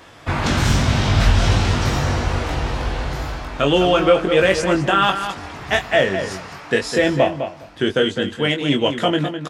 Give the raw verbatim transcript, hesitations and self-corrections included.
Hello and welcome to Wrestling Daft. It is December two thousand twenty. We're coming